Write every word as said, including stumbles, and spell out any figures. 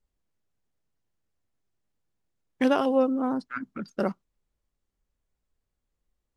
لا هو ما مش عارفة الصراحة.